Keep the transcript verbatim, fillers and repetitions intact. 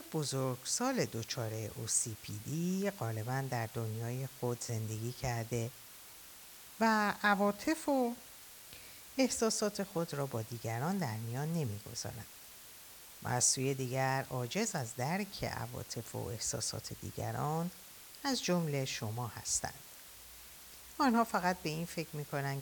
بزرگسال دچار او سی پی دی غالباً در دنیای خود زندگی کرده و عواطف و احساسات خود را با دیگران در میان نمی‌گذارد و از سوی دیگر عاجز از درک عواطف و احساسات دیگران از جمله شما هستند. آنها فقط به این فکر می‌کنند